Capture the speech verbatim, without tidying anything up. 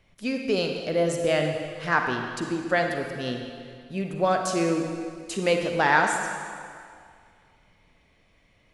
If you think it has been happy to be friends with me, you'd want to, to make it last.